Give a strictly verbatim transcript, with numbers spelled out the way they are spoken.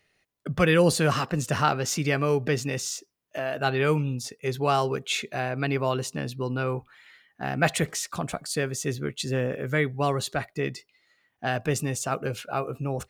but it also happens to have a C D M O business uh, that it owns as well, which uh, many of our listeners will know. Uh, Metrics Contract Services, which is a, a very well-respected uh, business out of out of North